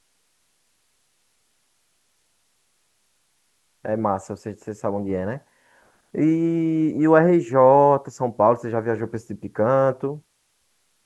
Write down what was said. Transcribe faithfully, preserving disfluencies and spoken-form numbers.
É massa, você, você sabe onde é, né? E, e o R J, São Paulo, você já viajou pra esse tipo de canto?